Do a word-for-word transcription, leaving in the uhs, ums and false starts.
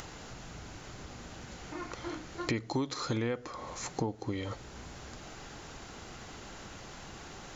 пекут хлеб в кокуе